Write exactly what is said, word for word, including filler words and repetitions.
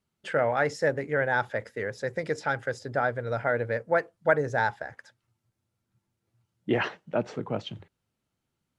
intro, I said that you're an affect theorist. I think it's time for us to dive into the heart of it. What what is affect? Yeah, that's the question.